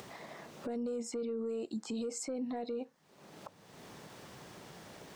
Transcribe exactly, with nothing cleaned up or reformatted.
banezerewe igihe sentare